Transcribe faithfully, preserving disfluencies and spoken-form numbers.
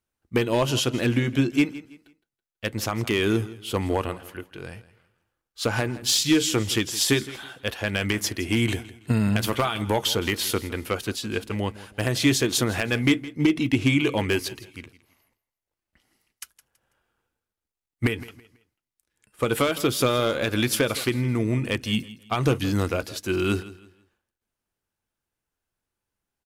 men også sådan er løbet ind af den samme gade, som morderen er flygtet af. Så han siger sådan set selv, at han er med til det hele. Mm. Hans forklaring vokser lidt sådan den første tid efter mordet, men han siger selv sådan, at han er midt, midt i det hele og med til det hele. Men for det første, så er det lidt svært at finde nogen af de andre vidner, der er til stede.